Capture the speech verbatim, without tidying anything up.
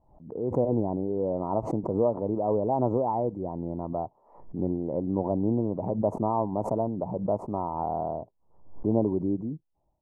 ايه تاني يعني؟ معرفش، انت ذوقك غريب قوي. لا انا ذوقي عادي يعني. انا ب... من المغنيين اللي بحب اسمعهم مثلا بحب اسمع آه، دينا الوديدي.